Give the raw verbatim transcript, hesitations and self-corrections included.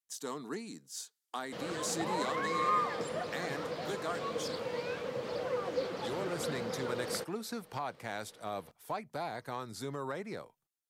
Stone Reads, Idea City on the Air, and The Garden Show. You're listening to an exclusive podcast of Fight Back on Zoomer Radio.